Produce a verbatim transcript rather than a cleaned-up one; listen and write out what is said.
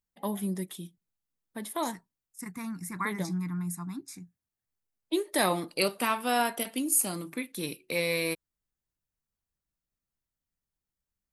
ouvindo aqui. Pode falar. Você tem, você guarda Perdão. dinheiro mensalmente? Então, eu tava até pensando, por quê?